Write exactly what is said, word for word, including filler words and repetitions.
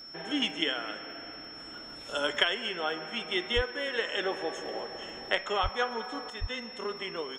Invidia, eh, Caino ha invidia di Abele e lo fa fuori. Ecco, abbiamo tutti dentro di noi